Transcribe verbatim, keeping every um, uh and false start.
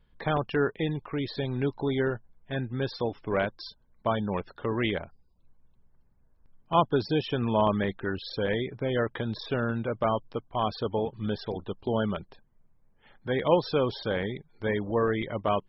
counter increasing nuclear and missile threats by North Korea. Opposition lawmakers say they are concerned about the possible missile deployment. They also say they worry about